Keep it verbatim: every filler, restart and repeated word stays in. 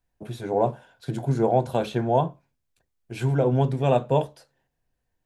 plus ce jour-là. Parce que du coup, je rentre chez moi, j'ouvre là, au moment d'ouvrir la porte.